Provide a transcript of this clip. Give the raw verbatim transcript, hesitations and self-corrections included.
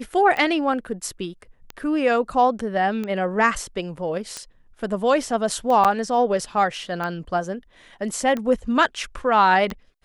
Before anyone could speak, Coo ee oh called to them in a rasping voice, for the voice of a swan is always harsh and unpleasant, and said with much pride,